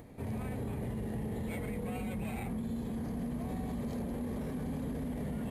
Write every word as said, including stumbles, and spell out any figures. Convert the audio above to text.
seventy-five laps.